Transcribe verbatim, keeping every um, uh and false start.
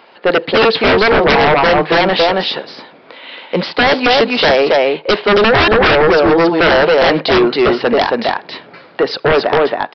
that appears for a little while, then vanishes. Instead, you should say, if the Lord wills, we will live and do this and that, this or that.